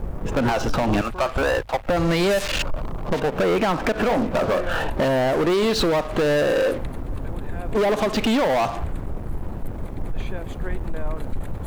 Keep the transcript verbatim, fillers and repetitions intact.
den här säsongen. Så att eh, toppen är, topp åtta är ganska trångt alltså. Eh, och det är ju så att eh, i alla fall tycker jag att